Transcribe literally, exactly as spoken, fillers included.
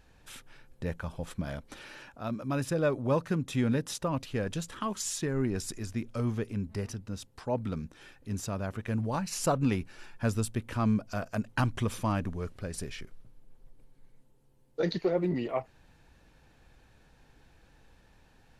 Decker Hofmeyr. Um, Marisela, welcome to you. And let's start here. Just how serious is the over-indebtedness problem in South Africa, and why suddenly has this become uh, an amplified workplace issue? Thank you for having me. I-